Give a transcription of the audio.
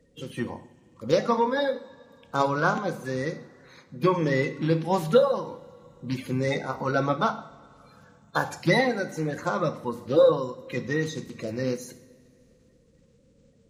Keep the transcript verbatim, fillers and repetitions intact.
Le suivant. רבי יעקב אומר, העולם הזה דומה לפרוזדור בפני העולם הבא. עדכן עצמך בפרוזדור כדי שתיכנס